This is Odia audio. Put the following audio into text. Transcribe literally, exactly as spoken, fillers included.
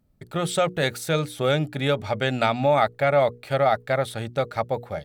ମାଇକ୍ରୋସଫ୍ଟ ଏକ୍ସେଲ୍ ସ୍ୱୟଂକ୍ରିୟ ଭାବେ ନାମ ଆକାର ଅକ୍ଷର ଆକାର ସହିତ ଖାପ ଖୁଆଏ ।